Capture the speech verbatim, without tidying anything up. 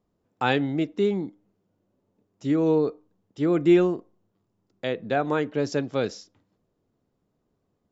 I'm meeting Theo Theophile at Damai Crescent first